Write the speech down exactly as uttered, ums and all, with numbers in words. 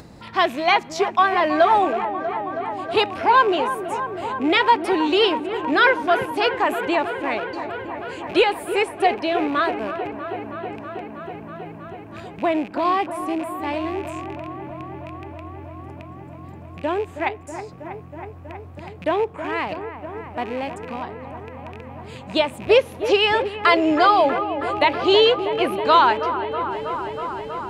has left you all alone. He promised never to leave nor forsake us, dear friend, dear sister, dear mother. When God seems silent, don't fret, don't cry, but let God. Yes, be still and know that He is God.